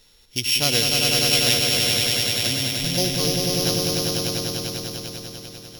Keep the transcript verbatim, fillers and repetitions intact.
He shuddered and pulled